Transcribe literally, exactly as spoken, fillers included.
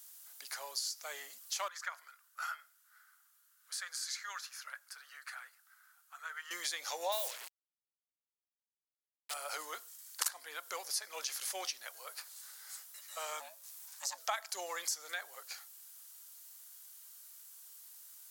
because the Chinese government um, was seen as a security threat to the U K, and they were using Huawei, uh, who were the company that built the technology for the four G network, um, as a backdoor into the network.